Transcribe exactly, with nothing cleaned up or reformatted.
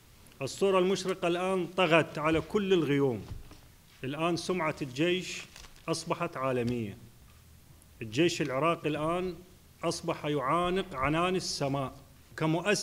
الصورة المشرقة الآن طغت على كل الغيوم. الآن سمعة الجيش أصبحت عالمية. الجيش العراقي الآن أصبح يعانق عنان السماء كمؤسسة